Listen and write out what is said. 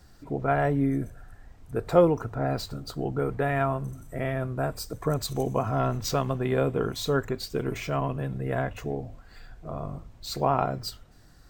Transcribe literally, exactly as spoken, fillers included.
Equal value, the total capacitance will go down, and that's the principle behind some of the other circuits that are shown in the actual uh, slides.